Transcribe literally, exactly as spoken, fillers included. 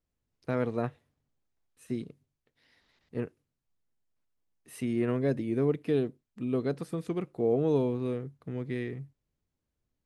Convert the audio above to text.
la verdad. Sí. En- sí, en un gatito, porque los gatos son súper cómodos, o sea, como que...